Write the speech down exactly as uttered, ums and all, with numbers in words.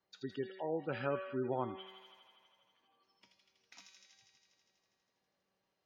we get all the help we want.